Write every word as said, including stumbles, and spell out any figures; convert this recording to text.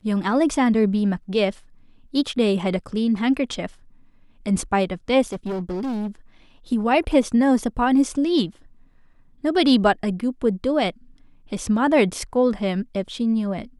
Young Alexander B. McGiff each day had a clean handkerchief. In spite of this, if you'll believe, he wiped his nose upon his sleeve. Nobody but a goop would do it. His mother'd scold him if she knew it.